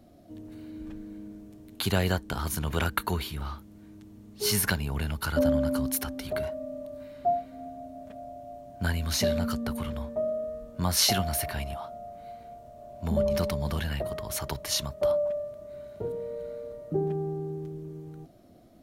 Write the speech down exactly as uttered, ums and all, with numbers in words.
嫌いだったはずのブラックコーヒーは静かに俺の体の中を伝っていく。何も知らなかった頃の真っ白な世界にはもう二度と戻れないことを悟ってしまった。